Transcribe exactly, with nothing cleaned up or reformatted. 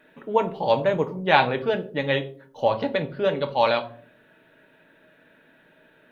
อ้วนผอมได้หมดทุกอย่างเลยเพื่อนยังไงขอแค่เป็นเพื่อนก็พอแล้ว